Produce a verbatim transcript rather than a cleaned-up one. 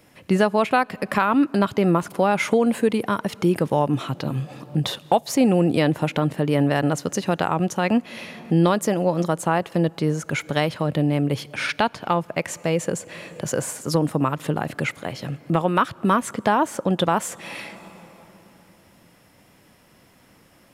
Dieser Vorschlag kam, nachdem Musk vorher schon für die AfD geworben hatte. Und ob sie nun ihren Verstand verlieren werden, das wird sich heute Abend zeigen. neunzehn Uhr unserer Zeit findet dieses Gespräch heute nämlich statt auf X Spaces. Das ist so ein Format für Live-Gespräche. Warum macht Musk das und was